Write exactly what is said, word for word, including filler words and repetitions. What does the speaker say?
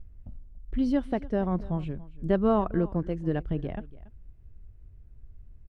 Plusieurs facteurs entrent en jeu. D'abord, le contexte de l'après-guerre.